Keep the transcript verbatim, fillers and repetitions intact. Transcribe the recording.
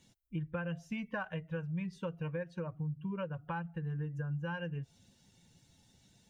Il parassita è trasmesso attraverso la puntura da parte delle zanzare del